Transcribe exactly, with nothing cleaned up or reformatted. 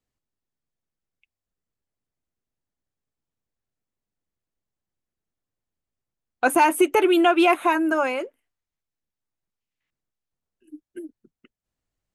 O sea, sí terminó viajando él.